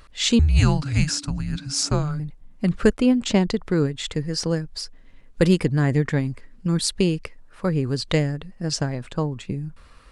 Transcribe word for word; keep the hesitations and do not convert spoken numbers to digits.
She kneeled hastily at his side and put the enchanted brewage to his lips, but he could neither drink nor speak, for he was dead, as I have told you.